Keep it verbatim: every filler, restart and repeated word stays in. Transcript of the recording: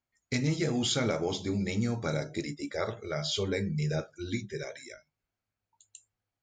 En ella usa la voz de un niño para criticar la solemnidad literaria.